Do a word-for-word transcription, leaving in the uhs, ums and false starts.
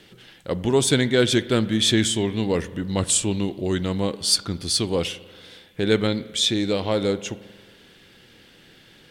Ya Brose'nin gerçekten bir şey sorunu var. Bir maç sonu oynama sıkıntısı var. Hele ben şeyde hala çok